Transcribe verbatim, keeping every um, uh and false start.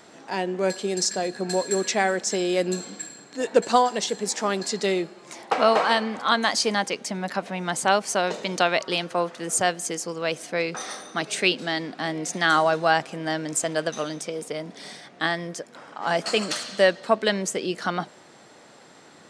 and working in Stoke and what your charity and the, the partnership is trying to do? Well, um, I'm actually an addict in recovery myself, so I've been directly involved with the services all the way through my treatment, and now I work in them and send other volunteers in. And I think the problems that you come up